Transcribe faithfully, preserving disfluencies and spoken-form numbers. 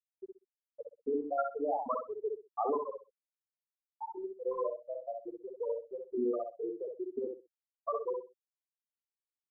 ভালো